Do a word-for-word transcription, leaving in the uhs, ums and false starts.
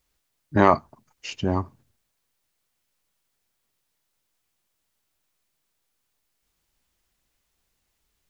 Ja, verstehe.